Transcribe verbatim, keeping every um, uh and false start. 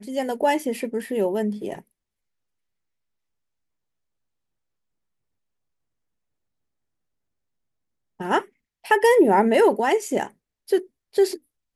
之间的关系是不是有问题啊？啊他跟女儿没有关系啊，这这是